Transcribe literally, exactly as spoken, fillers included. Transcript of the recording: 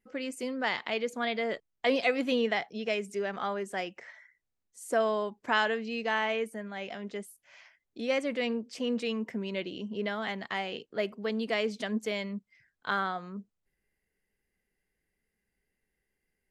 pretty soon, but I just wanted to, I mean, everything that you guys do, I'm always like so proud of you guys. And like, I'm just, you guys are doing changing community, you know, and I like when you guys jumped in, um,